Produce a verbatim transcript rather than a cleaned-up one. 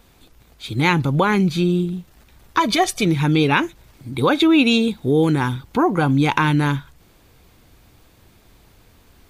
chinayamba bwanji. A Justin Hamera ndi wachiwiri woona program ya ana.